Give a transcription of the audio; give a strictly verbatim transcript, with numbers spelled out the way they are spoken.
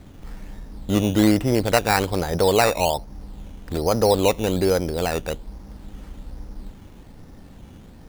ยินดีที่มีพนักงานคนไหนโดนไล่ออกหรือว่าโดนลดเงินเดือนหรืออะไรแต่